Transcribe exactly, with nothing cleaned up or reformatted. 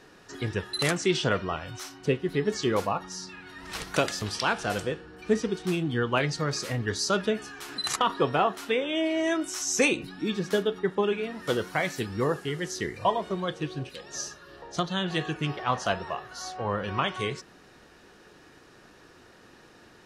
into fancy shuttered lines. Take your favorite cereal box, cut some slats out of it, place it between your lighting source and your subject. Talk about fancy! You just stepped up your photo game for the price of your favorite cereal. Follow for more tips and tricks. Sometimes you have to think outside the box, or in my case,